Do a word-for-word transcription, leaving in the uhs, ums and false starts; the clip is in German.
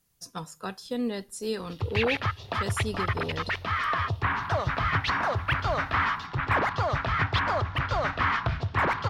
Das Maskottchen der C und O, Jessie, gewählt.